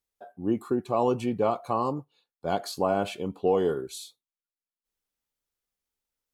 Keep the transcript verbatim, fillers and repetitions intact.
recruitology.com backslash employers.